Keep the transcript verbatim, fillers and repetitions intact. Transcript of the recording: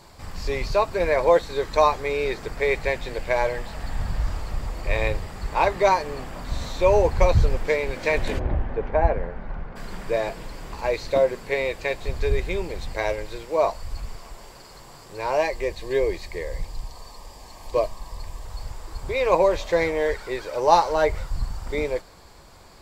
See, something that horses have taught me is to pay attention to patterns. And I've gotten so accustomed to paying attention to patterns that I started paying attention to the humans' patterns as well. Now that gets really scary. But being a horse trainer is a lot like being a